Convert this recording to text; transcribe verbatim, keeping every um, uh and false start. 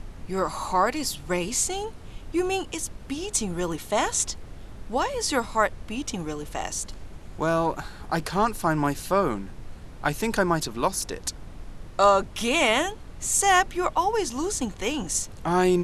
Your heart is racing? You mean it's beating really fast? Why is your heart beating really fast? Well, I can't find my phone. I think I might have lost it. Again? Seb, you're always losing things. I